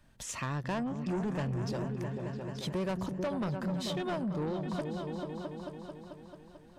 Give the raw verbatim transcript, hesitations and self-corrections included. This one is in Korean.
사 강 요르단전. 기대가 컸던 만큼 실망도 컸